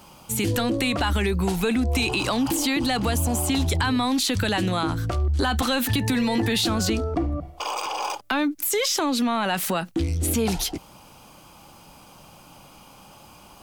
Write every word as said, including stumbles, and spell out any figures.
C'est teinté par le goût velouté et onctueux de la boisson Silk Amande Chocolat Noir. La preuve que tout le monde peut changer. Un petit changement à la fois. Silk.